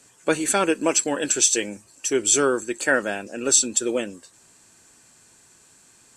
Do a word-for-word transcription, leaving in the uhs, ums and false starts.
But he found it much more interesting to observe the caravan and listen to the wind.